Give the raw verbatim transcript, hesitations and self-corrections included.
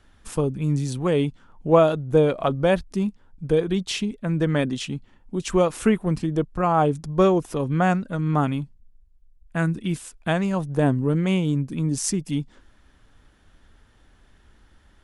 in this way were the Alberti, the Ricci and the Medici, which were frequently deprived both of men and money. And if any of them remained in the city,